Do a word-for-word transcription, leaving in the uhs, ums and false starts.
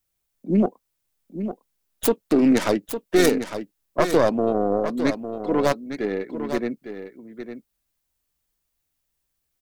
もう、もう、ちょっと海入って、あとはもう、寝っ転がって、海辺で、海辺で、